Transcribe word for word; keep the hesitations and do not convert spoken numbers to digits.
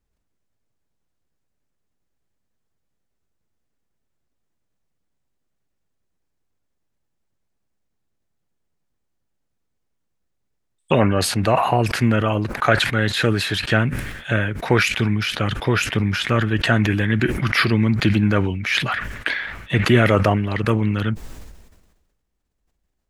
Sonrasında altınları alıp kaçmaya çalışırken e, koşturmuşlar, koşturmuşlar ve kendilerini bir uçurumun dibinde bulmuşlar. E, diğer adamlar da bunların